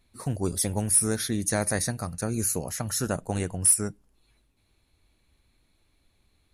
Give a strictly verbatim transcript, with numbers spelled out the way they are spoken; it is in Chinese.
控股有限公司是一家在香港交易所上市的工业公司。